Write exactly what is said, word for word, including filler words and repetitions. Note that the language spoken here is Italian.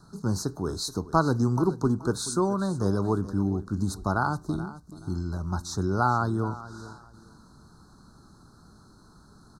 è questo, parla di un gruppo di persone dai lavori più, più disparati, il macellaio,